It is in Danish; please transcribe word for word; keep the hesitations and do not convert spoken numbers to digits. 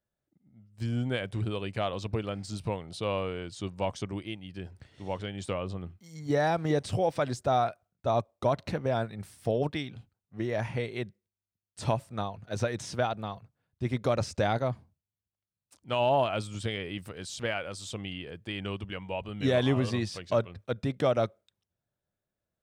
vidne, at du hedder Richard, og så på et eller andet tidspunkt, så, så vokser du ind i det. Du vokser ind i størrelserne. Ja, men jeg tror faktisk, der, der godt kan være en fordel ved at have et tough navn, altså et svært navn. Det kan gøre dig stærkere. Nå, altså du tænker i svært, altså som i, det er noget, du bliver mobbet med. Ja, lige præcis. Og, og det gør dig